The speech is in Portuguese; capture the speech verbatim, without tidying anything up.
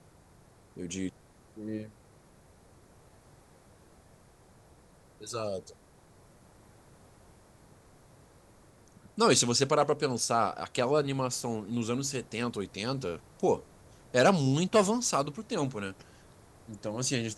Eu diria que... Exato. Não, e se você parar pra pensar, aquela animação nos anos setenta, oitenta, pô, era muito avançado pro tempo, né? Então, assim, a gente